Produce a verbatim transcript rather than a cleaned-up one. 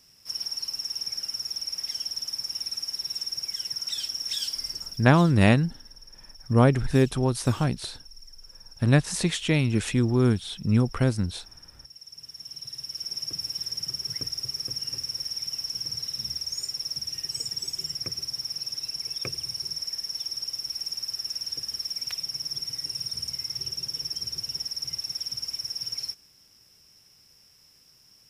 Now and then, ride with her towards the heights, and let us exchange a few words in your presence.